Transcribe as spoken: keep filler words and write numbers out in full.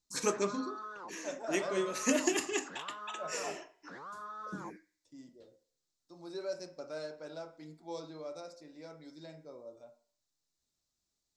तुम एक कोई ठीक है। तो मुझे वैसे पता है पहला पिंक बॉल जो हुआ था ऑस्ट्रेलिया और न्यूजीलैंड का हुआ था।